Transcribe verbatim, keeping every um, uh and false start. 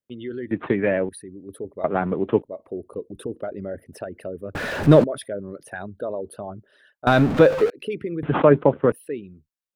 mean, you alluded to there, obviously, we'll talk about Lambert, we'll talk about Paul Cook, we'll talk about the American takeover. Not much going on at Town, dull old time. Um, but keeping with the soap opera theme